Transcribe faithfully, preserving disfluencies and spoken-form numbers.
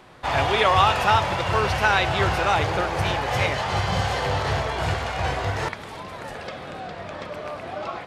And we are on top for the first time here tonight, thirteen to ten.